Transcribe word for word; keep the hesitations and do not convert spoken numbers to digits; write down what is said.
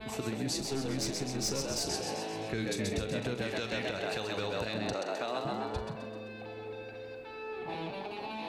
For the use of their music in this episode, go to w w w dot kelly bell band dot com.